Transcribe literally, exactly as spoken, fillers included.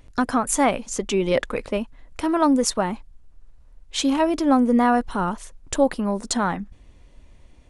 "I can't say," said Juliet quickly. "Come along this way." She hurried along the narrow path, talking all the time.